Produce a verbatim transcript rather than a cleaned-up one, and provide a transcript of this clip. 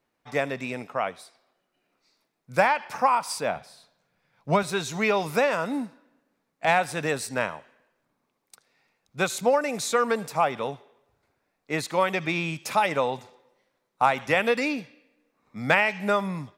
identity in Christ. That process was as real then as it is now. This morning's sermon title is going to be titled Identity Magnum